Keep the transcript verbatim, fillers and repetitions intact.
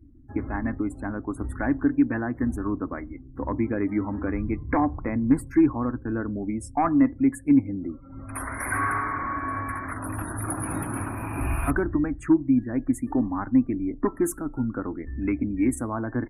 ये फैन है तो इस चैनल को सब्सक्राइब करके बेल आइकन जरूर दबाइए। तो अभी का रिव्यू हम करेंगे top ten mystery horror thriller movies on Netflix इन हिंदी। अगर तुम्हें छूट दी जाए किसी को मारने के लिए तो किसका खून करोगे? लेकिन ये सवाल अगर